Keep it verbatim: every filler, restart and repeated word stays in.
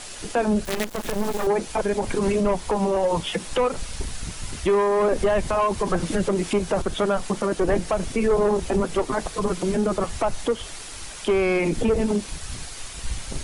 en esta segunda vuelta tenemos que unirnos como sector. Yo ya he estado en conversaciones con distintas personas justamente del partido, de nuestro pacto, pero también de otros pactos que quieren